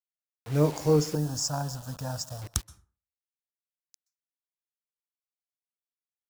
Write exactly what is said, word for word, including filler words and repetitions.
Note closely the size of the gas tank.